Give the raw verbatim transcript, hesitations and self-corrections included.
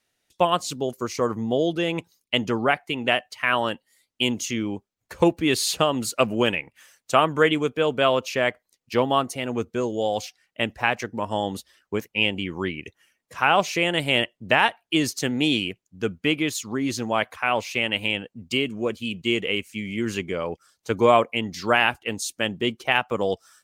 responsible for sort of molding and directing that talent into copious sums of winning. Tom Brady with Bill Belichick, Joe Montana with Bill Walsh, and Patrick Mahomes with Andy Reid. Kyle Shanahan, that is to me the biggest reason why Kyle Shanahan did what he did a few years ago to go out and draft and spend big capital